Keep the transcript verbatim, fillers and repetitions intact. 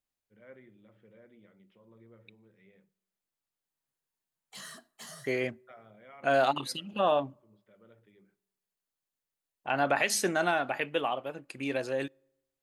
فيراري، لا فيراري يعني ان شاء الله اجيبها في يوم من الايام. اوكي. انت ايه آه، عربيه انا تانية نفسك بصراحه في مستقبلك تجيبها؟ انا بحس ان انا بحب العربيات الكبيره زي